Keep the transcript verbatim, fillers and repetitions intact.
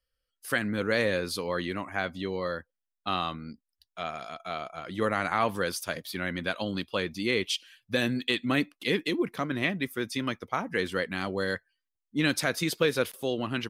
Fran Reyes, or you don't have your um, uh, uh, uh, Yordan Alvarez types, you know what I mean, that only play D H, then it might, it, it would come in handy for a team like the Padres right now, where, you know, Tatis plays at full one hundred